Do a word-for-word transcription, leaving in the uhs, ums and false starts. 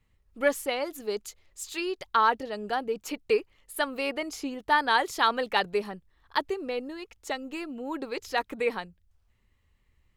Brussels ਵਿੱਚ street art ਰੰਗਾਂ ਦੇ ਛਿੱਟੇ ਸੰਵੇਦਨਸ਼ੀਲਤਾ ਨਾਲ ਸ਼ਾਮਿਲ ਕਰਦੇ ਹਨ ਅਤੇ ਮੈਨੂੰ ਇੱਕ ਚੰਗੇ ਮੂਡ ਵਿੱਚ ਰੱਖਦੇ ਹਨ।